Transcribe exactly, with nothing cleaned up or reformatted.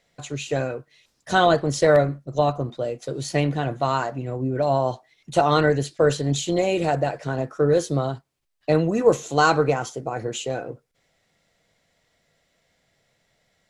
her show, kind of like when Sarah McLachlan played. So it was the same kind of vibe, you know, we would all, to honor this person. And Sinead had that kind of charisma, and we were flabbergasted by her show.